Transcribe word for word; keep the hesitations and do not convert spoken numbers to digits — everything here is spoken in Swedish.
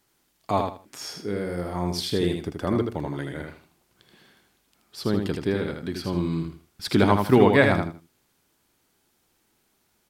att eh, hans tjej inte tänder på honom längre. Så enkelt är det. Liksom, skulle han fråga henne